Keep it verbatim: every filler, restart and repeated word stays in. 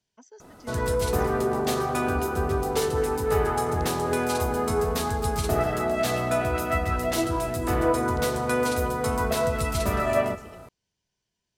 Was ist mit dieser